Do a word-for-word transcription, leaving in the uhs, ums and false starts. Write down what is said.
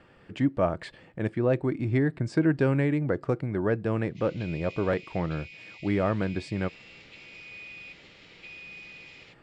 Jukebox. And if you like what you hear, consider donating by clicking the red donate button in the upper right corner. We are Mendocino.